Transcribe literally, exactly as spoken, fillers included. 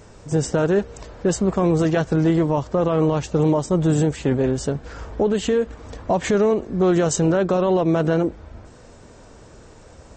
cinsləri Respublikamıza gətirildiyi vaxtda rayonlaşdırılmasına düzgün fikir verilsin. Odur ki, Abşeron bölgəsində Qaralab mədəni